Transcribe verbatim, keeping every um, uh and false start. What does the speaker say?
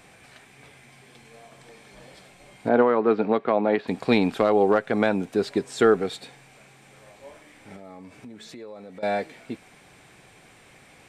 That oil doesn't look all nice and clean, so I will recommend that this gets serviced. Um, new seal on the back.